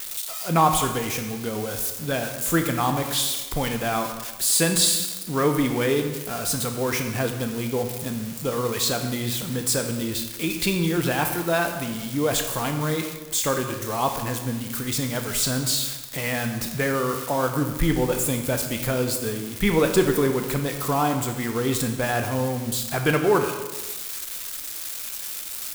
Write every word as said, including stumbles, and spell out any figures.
an observation we'll go with that Freakonomics pointed out. Since Roe v. Wade, uh, since abortion has been legal in the early seventies or mid-seventies, eighteen years after that, the U S crime rate started to drop and has been decreasing ever since. And there are a group of people that think that's because the people that typically would commit crimes or be raised in bad homes have been aborted.